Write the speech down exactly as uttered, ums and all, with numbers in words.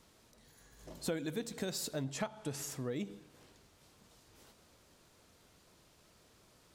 So Leviticus and chapter three.